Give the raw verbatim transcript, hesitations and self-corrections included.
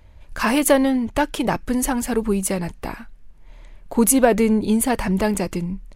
가해자는 딱히 나쁜 상사로 보이지 않았다. 고지받은 인사 담당자든